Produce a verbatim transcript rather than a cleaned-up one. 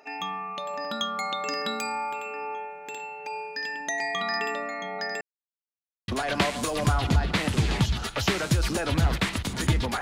Light 'em up, blow 'em out like candles. Or should I just let 'em out?